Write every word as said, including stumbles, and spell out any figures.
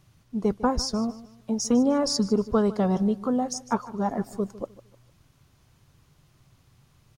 De paso, enseña a su grupo de cavernícolas a jugar al fútbol.